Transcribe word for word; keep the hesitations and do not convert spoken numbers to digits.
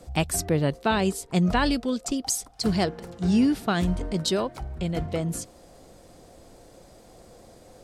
expert advice and valuable tips to help you find a job and advance